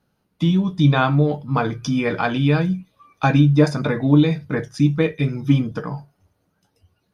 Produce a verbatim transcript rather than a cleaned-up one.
Tiu tinamo, malkiel aliaj, ariĝas regule precipe en vintro.